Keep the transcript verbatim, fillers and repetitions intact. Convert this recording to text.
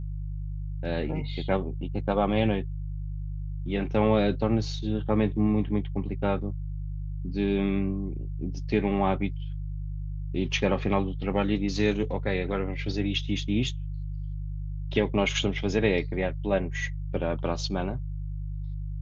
uh, e que Pois. acaba, e que acaba à meia-noite. E então uh, torna-se realmente muito, muito complicado de, de ter um hábito e de chegar ao final do trabalho e dizer, ok, agora vamos fazer isto, isto e isto, que é o que nós gostamos de fazer, é criar planos para, para a semana